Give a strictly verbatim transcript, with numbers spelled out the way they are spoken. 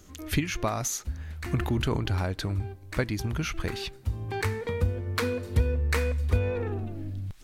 Viel Spaß und gute Unterhaltung bei diesem Gespräch.